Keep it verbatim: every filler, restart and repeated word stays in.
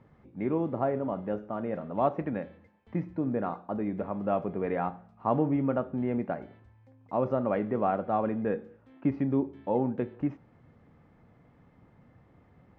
නිරෝධායන මධ්‍යස්ථානයේ රඳවා සිටින තිස් තුන් දෙනා අද යුද හමුදාපතිවරයා හමුවීමටත් නියමිතයි. අවසන් වෛද්‍ය වාර්තාවලින්ද කිසිදු ඔවුන්ට කිසි